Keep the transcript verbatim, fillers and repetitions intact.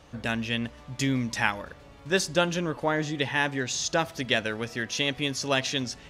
dungeon, Doom Tower. This dungeon requires you to have your stuff together with your champion selections